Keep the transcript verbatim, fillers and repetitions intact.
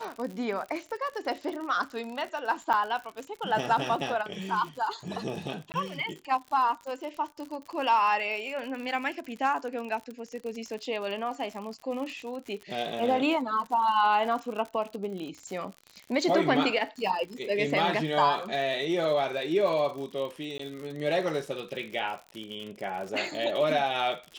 Oddio, e sto gatto si è fermato in mezzo alla sala, proprio sai con la zampa ancora alzata, però non è scappato, si è fatto coccolare. Io non mi era mai capitato che un gatto fosse così socievole, no? Sai, siamo sconosciuti e da Eh, lì è nata, è nato un rapporto bellissimo. Invece tu Poi quanti imma- gatti hai, visto che sei un immagino, gattaro? eh, io guarda, io ho avuto, fi- il mio record è stato tre gatti in casa, eh, ora